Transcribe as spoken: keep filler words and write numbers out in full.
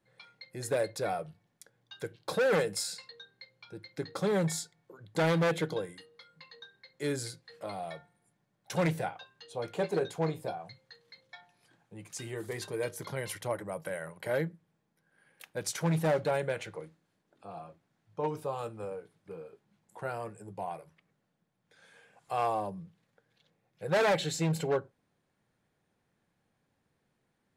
is that uh, the clearance, the, the clearance diametrically is uh, twenty thou. So I kept it at twenty thou. And you can see here, basically, that's the clearance we're talking about there, okay? That's twenty thou diametrically, uh, both on the, the crown and the bottom. Um, and that actually seems to work